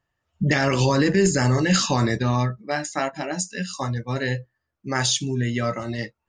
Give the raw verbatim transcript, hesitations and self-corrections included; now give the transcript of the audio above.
در قالب زنان خانه‌دار و سرپرست خانوار مشمول یارانه